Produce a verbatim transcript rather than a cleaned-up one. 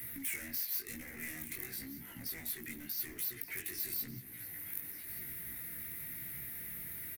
Interest in Orientalism has also been a source of criticism.